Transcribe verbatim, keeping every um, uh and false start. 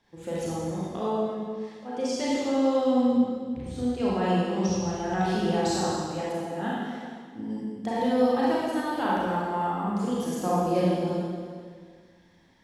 Fel sau nu. Ă, poate și pentru că sunt eu mai, nu știu, mai anarhie așa în viața mea, dar adică a fost natural până acum. Am vrut să stau cu el în